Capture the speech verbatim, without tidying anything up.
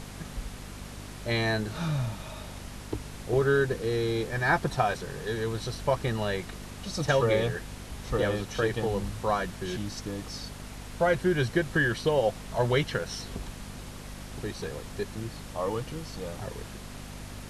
and ordered a an appetizer. It, it was just fucking like just a tailgater. Tray. Yeah, it was a tray full of fried food. Cheese sticks. Fried food is good for your soul. Our waitress. What do you say, like fifties? Our waitress? Yeah. Our waitress.